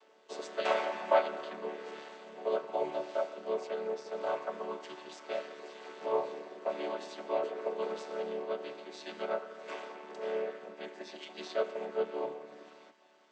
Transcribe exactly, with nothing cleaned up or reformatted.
Маленький был, была комната, была цельная стена, там была учительская, но по милости Божьей, по благословению владыки Сидора, в две тысячи десятом году